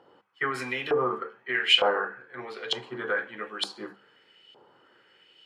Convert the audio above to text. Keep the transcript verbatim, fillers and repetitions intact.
He was a native of Ayrshire and was educated at University of